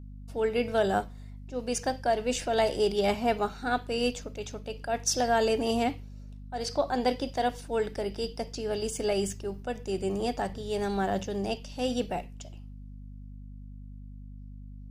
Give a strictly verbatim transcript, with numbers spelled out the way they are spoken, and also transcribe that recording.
Folded वाला जो भी इसका कर्विश वाला एरिया है वहाँ पे छोटे छोटे कट्स लगा लेने हैं और इसको अंदर की तरफ फोल्ड करके कच्ची वाली सिलाई इसके ऊपर दे देनी है ताकि ये ना हमारा जो नेक है ये बैठ जाए।